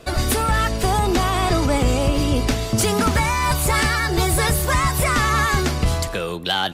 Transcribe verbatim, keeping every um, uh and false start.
to rock the night away. Jingle bell time is a swell time to go glide.